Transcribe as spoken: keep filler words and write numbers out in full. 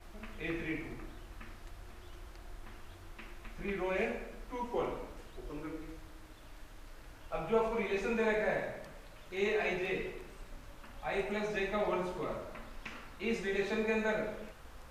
A thirty-two, three रो है, two column, open कर दिया। अब जो आपको रिलेशन दे रखा है A I J, I plus J का होल स्क्वायर, इस रिलेशन के अंदर